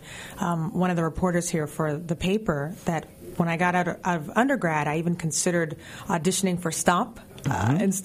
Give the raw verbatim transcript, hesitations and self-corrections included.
um, one of the reporters here for the paper that when I got out of, out of undergrad, I even considered auditioning for Stomp uh, mm-hmm. instead.